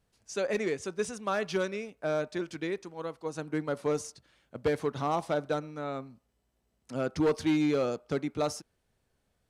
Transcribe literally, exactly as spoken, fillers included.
So anyway, so this is my journey uh, till today. Tomorrow, of course, I'm doing my first uh, barefoot half. I've done um, uh, two or three uh, thirty plus